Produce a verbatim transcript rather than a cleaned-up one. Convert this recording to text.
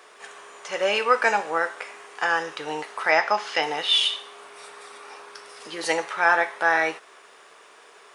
Today we're going to work on doing crackle finish using a product by